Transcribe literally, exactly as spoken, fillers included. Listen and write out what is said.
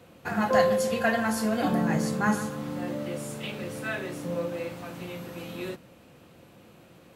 また導かれますようにお願いします。